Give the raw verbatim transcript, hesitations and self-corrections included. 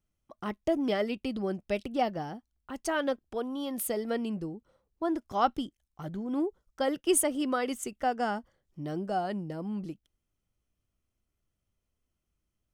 ಅಟ್ಟದ್ ಮ್ಯಾಲಿಟ್ಟಿದ್ ಒಂದ್ ಪೆಟಗ್ಯಾಗ ಅಚಾನಕ್ ಪೊನ್ನಿಯಿನ್ ಸೆಲ್ವನ್ನಿಂದು ಒಂದ್ ಕಾಪಿ ಅದೂನೂ ಕಲ್ಕಿ ಸಹಿ ಮಾಡಿದ್ ಸಿಕ್ಕಾಗ ನಂಗ ನಂಬ್ಲಿಕ್.